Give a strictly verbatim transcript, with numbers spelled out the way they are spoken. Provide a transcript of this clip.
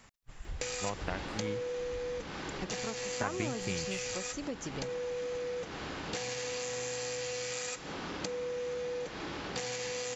Вот так и... Это просто самый логичный. Спасибо тебе.